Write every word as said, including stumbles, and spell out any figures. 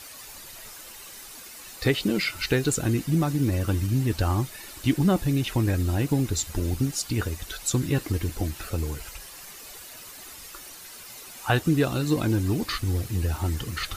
Technisch stellt es eine imaginäre Linie dar, die unabhängig von der Neigung des Bodens direkt zum Erdmittelpunkt verläuft. Halten wir also eine Lotschnur in der Hand und